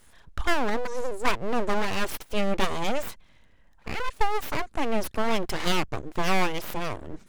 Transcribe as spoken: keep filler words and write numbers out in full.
poem I've written in the last few days. I feel something is going to happen very soon.